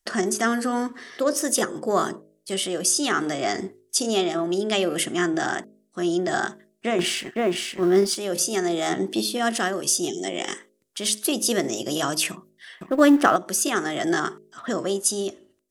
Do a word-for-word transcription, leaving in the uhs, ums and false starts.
团契当中多次讲过，就是有信仰的人、青年人，我们应该有什么样的婚姻的认识？认识，我们是有信仰的人，必须要找有信仰的人，这是最基本的一个要求。如果你找了不信仰的人呢，会有危机。